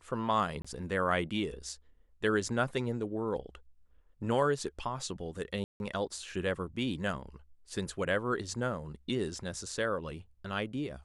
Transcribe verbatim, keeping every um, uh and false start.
from minds and their ideas, there is nothing in the world, nor is it possible that anything else should ever be known, since whatever is known is necessarily an idea.